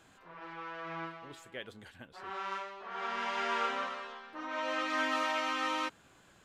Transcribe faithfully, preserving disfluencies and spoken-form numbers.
I always forget it doesn't go down to C.